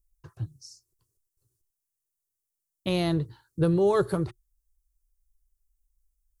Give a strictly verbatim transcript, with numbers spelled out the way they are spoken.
happens. And the more compassion